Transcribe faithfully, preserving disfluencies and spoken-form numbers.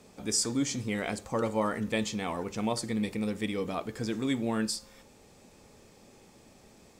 this solution here as part of our invention hour, which I'm also going to make another video about because it really warrants